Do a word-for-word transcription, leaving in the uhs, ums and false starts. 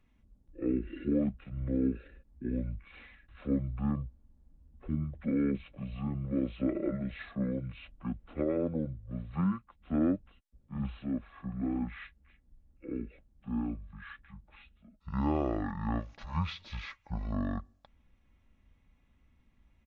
auch heute noch, und von dem Punkt aus gesehen, was er alles für uns getan und bewegt hat, ist er vielleicht auch der Wichtigste. Ja, ihr habt richtig gehört.